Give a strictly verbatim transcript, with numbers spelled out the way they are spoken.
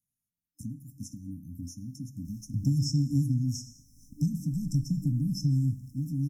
Don't forget to keep the motion over